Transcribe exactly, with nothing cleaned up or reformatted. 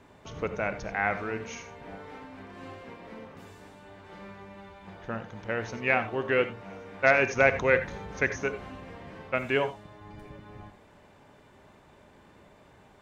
Let's put that to average. Current comparison. Yeah, we're good. That, it's that quick. Fixed it. Done deal.